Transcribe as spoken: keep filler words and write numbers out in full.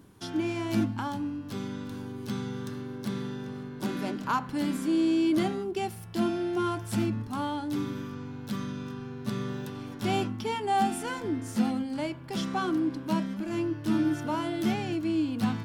Näher ihm an. Und wenn Apfelsinen, Gift und Marzipan, die Kinder sind so leib gespannt, was bringt uns Walde